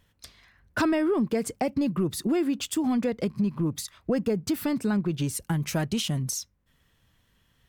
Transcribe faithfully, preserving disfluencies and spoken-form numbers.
Cameroon get ethnic groups wey reach two hundred ethnic groups wey get different languages and traditions.